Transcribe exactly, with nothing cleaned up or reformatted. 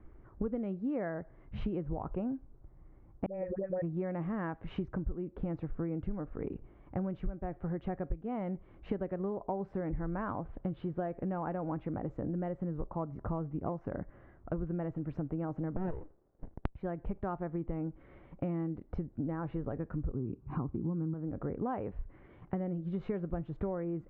Within a year, she is walking, and within about a year and a half, she's completely cancer-free and tumor-free. And when she went back for her checkup again, she had like a little ulcer in her mouth, and she's like, no, I don't want your medicine. The medicine is what caused, caused the ulcer. It was a medicine for something else in her body. She like kicked off everything, and to now she's like a completely healthy woman living a great life. And then he just shares a bunch of stories,